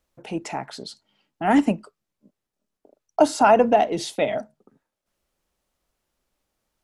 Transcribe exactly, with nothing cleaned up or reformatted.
pay taxes. And I think a side of that is fair.